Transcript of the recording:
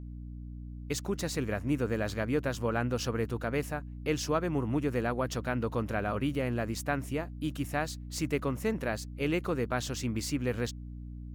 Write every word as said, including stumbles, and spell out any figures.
Escuchas el graznido de las gaviotas volando sobre tu cabeza, el suave murmullo del agua chocando contra la orilla en la distancia, y quizás, si te concentras, el eco de pasos invisibles resuena.